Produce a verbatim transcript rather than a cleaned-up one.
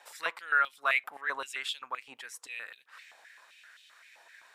flicker of, like, realization of what he just did.